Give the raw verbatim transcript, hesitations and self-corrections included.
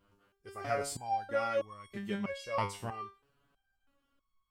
if I had a smaller guy where I could get my shots from.